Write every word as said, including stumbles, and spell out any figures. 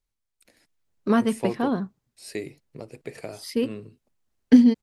Más En foto. despejada. Sí, más despejada. Sí. Mm.